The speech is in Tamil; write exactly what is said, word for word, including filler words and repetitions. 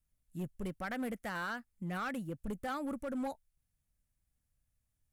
இப்படி படம் எடுத்தா நாடு எப்படித்தான் உருப்படுமோ?